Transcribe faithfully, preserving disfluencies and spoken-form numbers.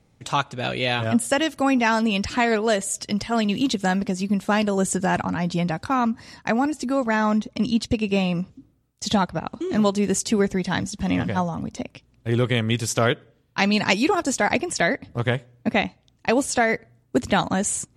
talked about, yeah. yeah. Instead of going down the entire list and telling you each of them, because you can find a list of that on I G N dot com, I want us to go around and each pick a game to talk about. Mm. And we'll do this two or three times, depending okay. on how long we take. Are you looking at me to start? I mean, I, you don't have to start. I can start. Okay. Okay. I will start with Dauntless.